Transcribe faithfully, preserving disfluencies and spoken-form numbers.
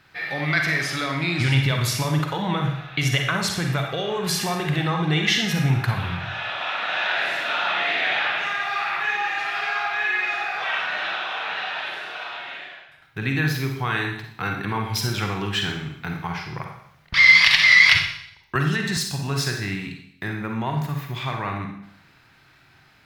Unity of Islamic Ummah is the aspect that all Islamic denominations have in common. The leader's viewpoint on Imam Hussein's revolution and Ashura. Religious publicity in the month of Muharram